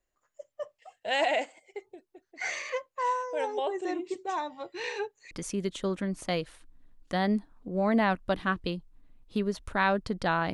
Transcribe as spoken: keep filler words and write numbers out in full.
É. Ai, mas era o que dava. To see the children safe. Then, worn out but happy, he was proud to die.